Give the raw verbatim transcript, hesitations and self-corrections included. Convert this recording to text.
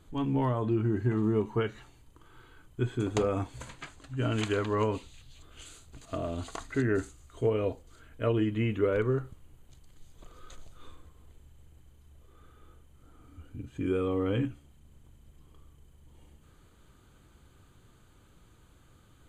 One more I'll do here, here real quick. This is uh, Johnny Devereaux uh, trigger coil L E D driver. You can see that all right.